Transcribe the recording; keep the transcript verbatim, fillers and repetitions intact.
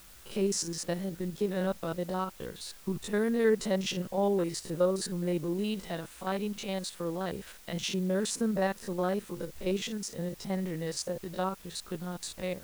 cases that had been given up by the doctors, who turned their attention always to those whom they believed had a fighting chance for life, and she nursed them back to life with a patience and a tenderness that the doctors could not spare.